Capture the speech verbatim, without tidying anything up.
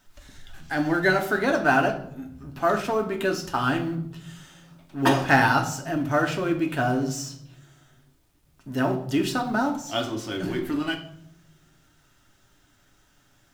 And we're going to forget about it, partially because time will pass, and partially because they'll do something else. I was going to say, wait for the next...